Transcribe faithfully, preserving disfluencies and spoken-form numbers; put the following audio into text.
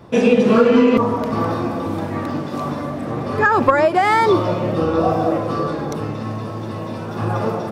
Go, Braden!